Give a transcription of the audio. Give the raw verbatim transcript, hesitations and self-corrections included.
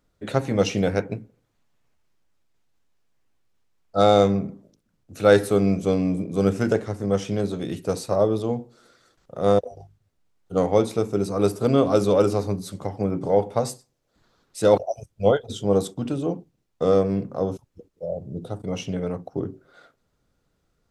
Kaffeemaschine hätten, ähm, vielleicht so ein, so ein, so eine Filterkaffeemaschine, so wie ich das habe, so. Äh, genau, Holzlöffel ist alles drin, also alles, was man zum Kochen braucht, passt. Ist ja auch alles neu, das ist schon mal das Gute so. Ähm, aber ja, eine Kaffeemaschine wäre noch cool.